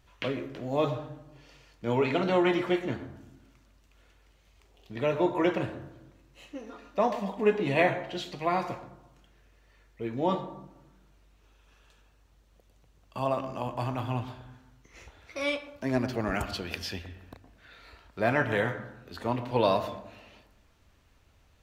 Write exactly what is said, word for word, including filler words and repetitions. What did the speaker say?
Right, one. Now you're going to do it really quick now. You got a good grip in it. No. Don't fuck grip your hair, just the plaster. Right, one. Hold on, hold on, hold on. I'm going to turn around so we can see. Leonard here is going to pull off